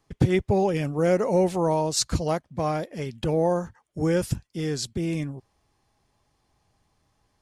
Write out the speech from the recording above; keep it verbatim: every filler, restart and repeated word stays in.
People in red overalls collect by a door with is being